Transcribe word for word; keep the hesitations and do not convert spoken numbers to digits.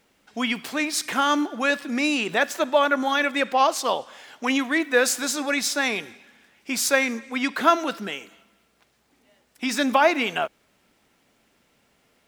Will you please come with me? That's the bottom line of the apostle. When you read this, this is what he's saying. He's saying, will you come with me? He's inviting us.